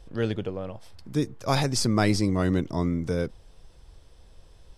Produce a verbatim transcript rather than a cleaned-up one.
really good to learn off. The, I had this amazing moment on the